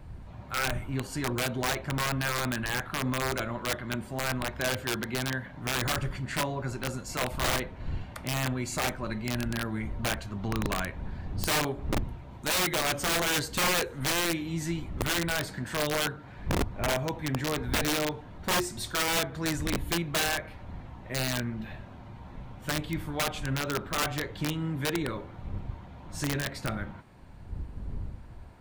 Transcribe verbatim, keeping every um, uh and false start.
Uh, you'll see a red light come on now. I'm in acro mode. I don't recommend flying like that if you're a beginner. Very hard to control because it doesn't self-right. And we cycle it again, and there we back to the blue light. So there you go. That's all there is to it. Very easy, very nice controller. I uh, hope you enjoyed the video. Please subscribe. Please leave feedback. And thank you for watching another Project King video. See you next time.